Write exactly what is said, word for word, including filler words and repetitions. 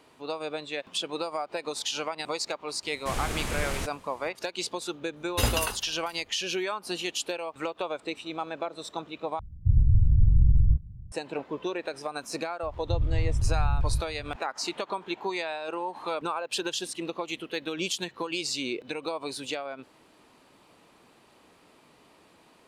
Budowę będzie przebudowa tego skrzyżowania Wojska Polskiego, Armii Krajowej Zamkowej w taki sposób, by było to skrzyżowanie krzyżujące się czterowlotowe. W tej chwili mamy bardzo skomplikowane Centrum Kultury, tak zwane Cygaro, podobne jest za postojem taksi. To komplikuje ruch, no ale przede wszystkim dochodzi tutaj do licznych kolizji drogowych z udziałem